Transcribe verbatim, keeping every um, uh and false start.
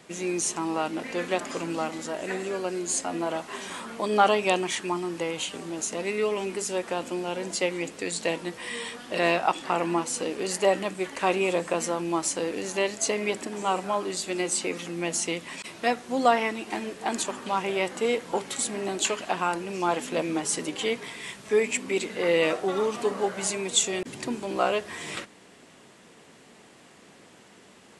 Biz insanlarına, devlet kurumlarımıza, əlilliyi olan insanlara, onlara yanaşmanın dəyişilməsi, əlilliyi olan qız və qadınların cəmiyyətdə özlərini e, aparması, özlərinə bir karyera qazanması, özləri cəmiyyətin normal üzvünə çevrilməsi və bu layihənin ən, ən çox mahiyyəti otuz mindən çox əhalinin maariflənməsidir ki, böyük bir e, uğurdur bu bizim üçün. Bütün bunları